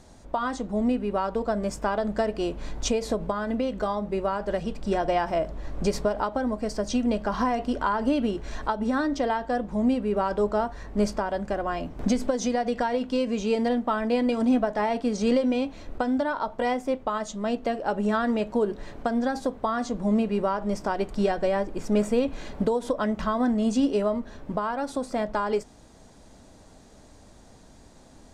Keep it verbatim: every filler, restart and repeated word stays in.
पांच भूमि विवादों का निस्तारण करके छह सौ बानवे गाँव विवाद रहित किया गया है, जिस पर अपर मुख्य सचिव ने कहा है कि आगे भी अभियान चलाकर भूमि विवादों का निस्तारण करवाएं। जिस पर जिलाधिकारी के विजयेंद्रन पांडेयन ने उन्हें बताया कि जिले में पंद्रह अप्रैल से पाँच मई तक अभियान में कुल पंद्रह सौ पाँच भूमि विवाद निस्तारित किया गया। इसमें से दो सौ अंठावन निजी एवं बारह सौ सैंतालीस